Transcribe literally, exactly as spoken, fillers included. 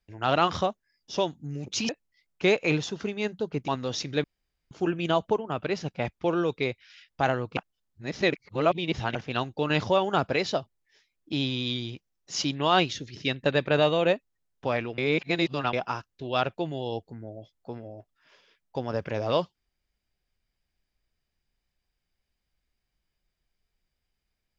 en una granja son muchísimos que el sufrimiento que cuando simplemente fulminados por una presa, que es por lo que, para lo que con la minizan, al final un conejo es una presa. Y si no hay suficientes depredadores, pues el humano tiene que actuar como, como, como, como depredador.